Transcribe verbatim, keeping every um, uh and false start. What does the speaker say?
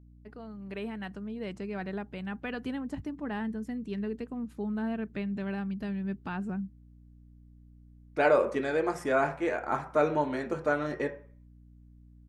con Grey's Anatomy, de hecho que vale la pena, pero tiene muchas temporadas, entonces entiendo que te confundas de repente, ¿verdad? A mí también me pasa. Claro, tiene demasiadas que hasta el momento están en,